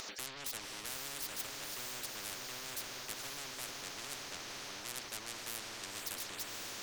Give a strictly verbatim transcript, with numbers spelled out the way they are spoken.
colectivos, entidades, asociaciones, federaciones que forman parte directa o indirectamente en dichas fiestas.